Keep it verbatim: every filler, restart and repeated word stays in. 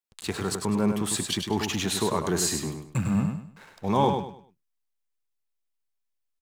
těch respondentů si připouští, že jsou agresivní. Mm-hmm. Ono